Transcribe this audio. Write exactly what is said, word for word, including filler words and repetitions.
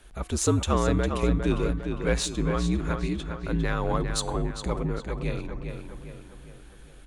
After some time I came thither, dressed in my new habit, and now I was called governor again.